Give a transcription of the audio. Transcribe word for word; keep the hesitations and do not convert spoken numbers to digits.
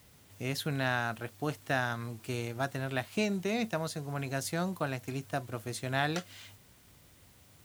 Es una respuesta que va a tener la gente. Estamos en comunicación con la estilista profesional